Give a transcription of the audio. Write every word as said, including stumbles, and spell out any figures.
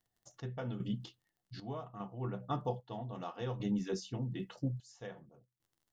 Stepanović joua un rôle important dans la réorganisation des troupes serbes.